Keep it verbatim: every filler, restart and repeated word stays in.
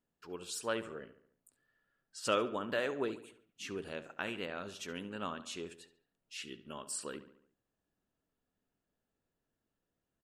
short of slavery. So one day a week, she would have eight hours during the night shift. She did not sleep.